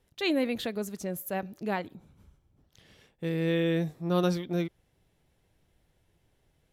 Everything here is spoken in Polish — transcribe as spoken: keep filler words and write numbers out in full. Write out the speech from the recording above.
czyli największego zwycięzcę gali. Yy, no, naj...